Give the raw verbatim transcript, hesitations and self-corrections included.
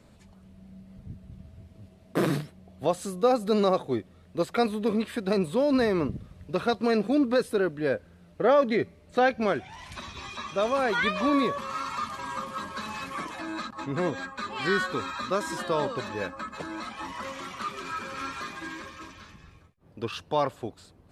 Was ist das denn, нахуй? Das kannst du doch nicht für deinen Sohn nehmen. Da hat mein Hund bessere, bля. Rowdy, zeig mal. Давай, gib Gummi. Ну, siehst du, das ist Auto, bля. Du Sparfuchs.